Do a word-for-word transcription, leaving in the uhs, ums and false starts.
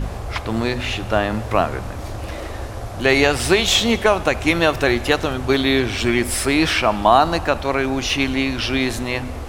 что мы считаем правильным. Для язычников такими авторитетами были жрецы, шаманы, которые учили их жизни.